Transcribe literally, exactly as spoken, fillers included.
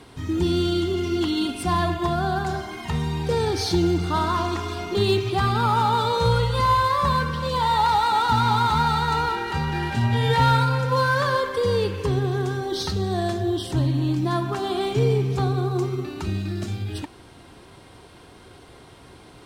你在我的心海里飘呀飘，让我的歌声随那微风。